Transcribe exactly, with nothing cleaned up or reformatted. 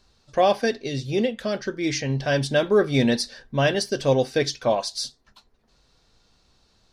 Profit is unit contribution times number of units minus the total fixed costs.